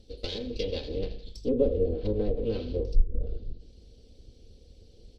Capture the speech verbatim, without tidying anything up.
phải một cái dạng nhé. Như vậy là hôm nay cũng làm một